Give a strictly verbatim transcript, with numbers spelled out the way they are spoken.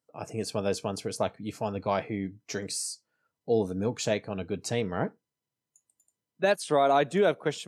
I think it's one of those ones where it's like you find the guy who drinks all of the milkshake on a good team, right? That's right. I do have question